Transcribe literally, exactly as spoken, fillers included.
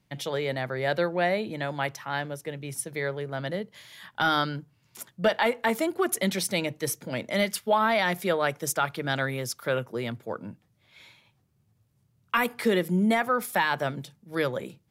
financially and every other way. You know, my time was going to be severely limited. Um, but I, I think what's interesting at this point, and it's why I feel like this documentary is critically important, I could have never fathomed, really,